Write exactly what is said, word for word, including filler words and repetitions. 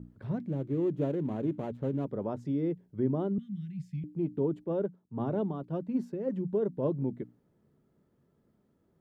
ઘાત લાગ્યો જ્યારે મારી પાછળના પ્રવાસીએ વિમાનમાં મારી સીટની ટોચ પર મારા માથાથી સહેજ ઉપર પગ મૂક્યો.